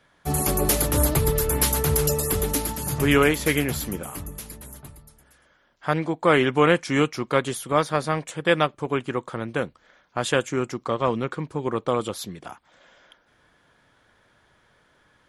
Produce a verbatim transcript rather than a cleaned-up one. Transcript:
브이오에이 세계뉴스입니다. 한국과 일본의 주요 주가지수가 사상 최대 낙폭을 기록하는 등 아시아 주요 주가가 오늘 큰 폭으로 떨어졌습니다.